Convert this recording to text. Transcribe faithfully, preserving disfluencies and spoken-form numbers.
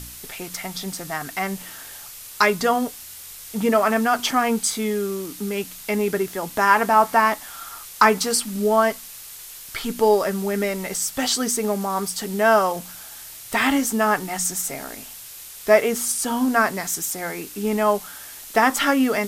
pay attention to them. And I don't, you know, and I'm not trying to make anybody feel bad about that. I just want people and women, especially single moms, to know that is not necessary. That is so not necessary. You know, that's how you end